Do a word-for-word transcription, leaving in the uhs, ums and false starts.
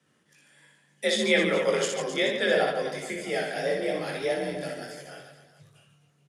Es miembro correspondiente de la Pontificia Academia Mariana Internacional.